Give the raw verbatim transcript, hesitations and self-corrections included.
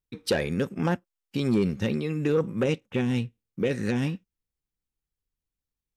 chảy nước mắt khi nhìn thấy những đứa bé trai, bé gái